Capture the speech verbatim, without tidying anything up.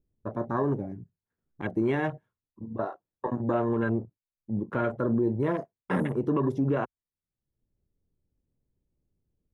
berapa tahun kan. Artinya ba- pembangunan karakter build-nya itu bagus juga.